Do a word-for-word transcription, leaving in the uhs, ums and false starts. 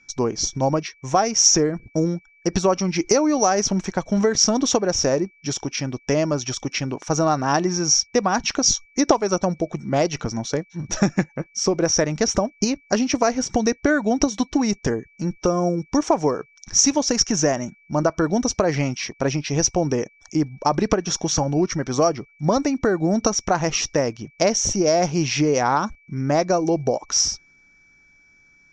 dois, Nomad, vai ser um episódio onde eu e o Lais vamos ficar conversando sobre a série, discutindo temas, discutindo, fazendo análises temáticas e talvez até um pouco médicas, não sei, sobre a série em questão. E a gente vai responder perguntas do Twitter. Então, por favor, se vocês quiserem mandar perguntas pra gente, pra gente responder e abrir para discussão no último episódio, mandem perguntas pra hashtag S R G A Megalobox.